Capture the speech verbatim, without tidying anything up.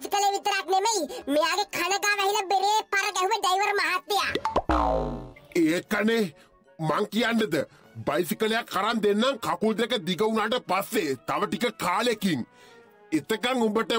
कले वितराकने में मैं आगे खाने का वहीला बेरे पार गए हुए ड्राइवर महात्या एक कने मांकी आंदे बाइसिकल या करान देना खाकुल दे के दिगो उनाटे पासे ताव टिके खाले किंग इतकंग उඹට